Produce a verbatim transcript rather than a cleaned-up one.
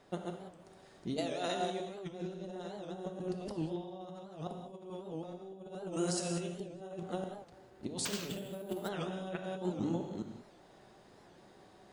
يا أيها الذين آمنوا اتقوا الله وقولوا سديدا يصلح لكم أعمالكم